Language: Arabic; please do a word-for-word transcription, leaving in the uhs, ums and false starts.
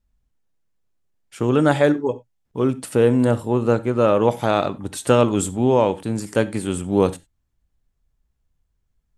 شغلنا حلو. قلت فاهمني اخدها كده اروح. بتشتغل اسبوع وبتنزل تجز اسبوع.